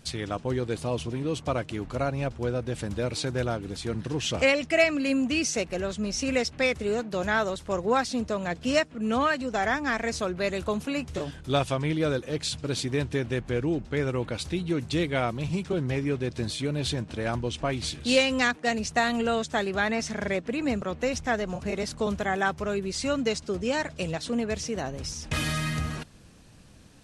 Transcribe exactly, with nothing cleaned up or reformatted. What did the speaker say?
el apoyo de Estados Unidos para que Ucrania pueda defenderse de la agresión rusa. El Kremlin dice que los misiles Patriot donados por Washington a Kiev no ayudarán a resolver el conflicto. La familia del expresidente de Perú, Pedro Castillo, llega a México en medio de tensiones entre ambos países. Y en Afganistán, los talibanes reprimen protesta de mujeres contra la prohibición de estudiar en las universidades.